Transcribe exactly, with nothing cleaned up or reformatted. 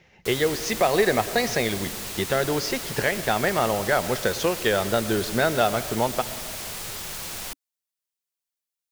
Et il a aussi parlé de Martin Saint-Louis, qui est un dossier qui traîne quand même en longueur. Moi, j'étais sûr qu'en dedans de deux semaines, là, avant que tout le monde parte